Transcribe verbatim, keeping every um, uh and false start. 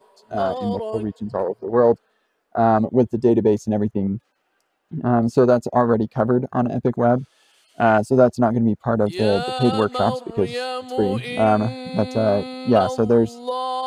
uh, in multiple regions all over the world um, with the database and everything. Um, so that's already covered on Epic Web. Uh, so that's not going to be part of the, the paid workshops because it's free. Um, but uh, yeah, so there's